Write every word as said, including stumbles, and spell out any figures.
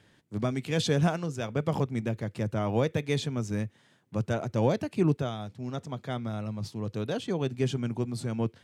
ובמקרה שלנו זה הרבה פחות מדקה, כי אתה רואה את הגשם הזה, ואתה אתה רואה את כאילו את התמונת מכה מעל המסלול, אתה יודע שיורד גשם בנקודות מסוימות,